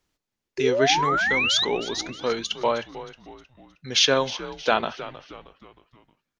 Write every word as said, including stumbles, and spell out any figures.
The original film score was composed by Michel Danna.